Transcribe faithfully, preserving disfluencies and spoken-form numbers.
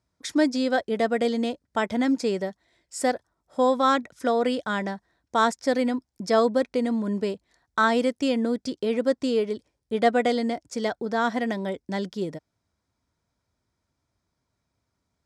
സൂക്ഷ്മജീവ ഇടപെടലിനെ പഠനം ചെയ്ത് സർ ഹോവാർഡ് ഫ്ലോറി ആണ് പാസ്ചറിനും ജൗബർട്ടിനും മുൻപേ ആയിരത്തിഎണ്ണൂറ്റിഎഴുപത്തിയേഴിൽ ഇടപെടലിന് ചില ഉദാഹരണങ്ങൾ നൽകിയത്.